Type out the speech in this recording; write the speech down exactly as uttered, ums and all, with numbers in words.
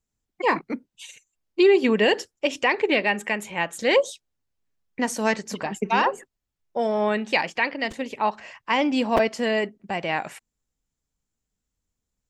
Ja, liebe Judith, ich danke dir ganz, ganz herzlich, dass du heute zu Gast warst. Und ja, ich danke natürlich auch allen, die heute bei der